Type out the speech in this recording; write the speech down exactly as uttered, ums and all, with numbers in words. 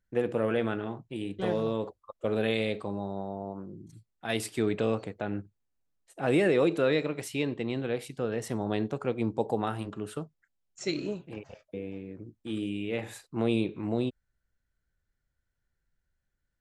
del problema, ¿no? Y Claro. todo, doctor Dre, como Ice Cube y todos que están, a día de hoy todavía creo que siguen teniendo el éxito de ese momento, creo que un poco más incluso. Sí. Eh, eh, y es muy, muy